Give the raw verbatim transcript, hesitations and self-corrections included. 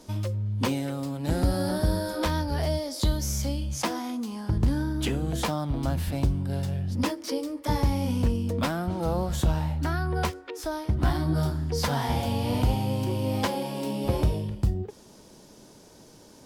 nhiều nữa. Is juicy, sai nhiều nữa. Juice on my fingers, nước chính tay. Mango xoài, mango xoài, mango xoài.